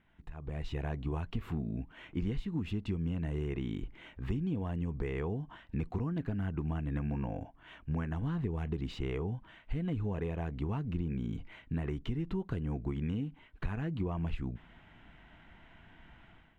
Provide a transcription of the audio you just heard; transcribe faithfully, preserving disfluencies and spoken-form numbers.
Tabaya cia rangi wa kibu iria cigucĩtio mĩena yerĩ thĩinĩ wa nyũmba ĩyo nĩ kũronekana nduma nene mũno. Mwena wa thĩ wa ndirica ĩyo hena ihũa rĩa rangi wa ngirini na rĩkĩrĩtwo kanyũngũ-inĩ ka rangi wa macungwa.